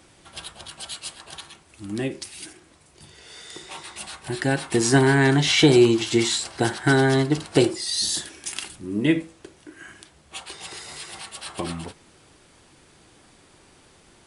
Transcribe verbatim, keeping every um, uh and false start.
Nope. I got designer shades just behind the face. Nope. Bumble.